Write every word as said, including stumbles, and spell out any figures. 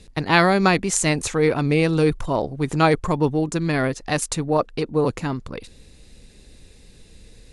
An arrow may be sent through a mere loophole with no probable demerit as to what it will accomplish.